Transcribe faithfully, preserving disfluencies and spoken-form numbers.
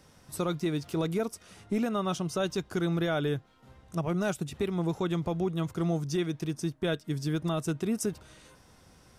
сорок девять килогерц или на нашем сайте Крым Реалии. Напоминаю, что теперь мы выходим по будням в Крыму в девять тридцать пять и в девятнадцать тридцать.